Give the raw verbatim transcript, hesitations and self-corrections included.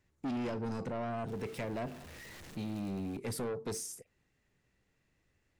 y alguna otra va a dar de qué hablar. Y eso, pues,